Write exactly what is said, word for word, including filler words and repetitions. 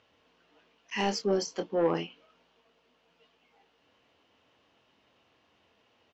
as was the boy.